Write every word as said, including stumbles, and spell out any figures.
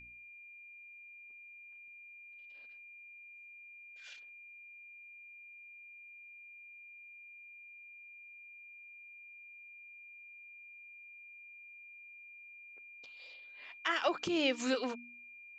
Ah, ok, vous, vous-